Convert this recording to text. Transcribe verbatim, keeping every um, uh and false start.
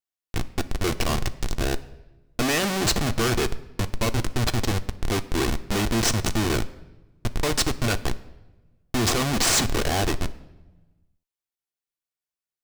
A man who is converted from public contingent bakery may be sincere. He parts with nothing. He is only super adding.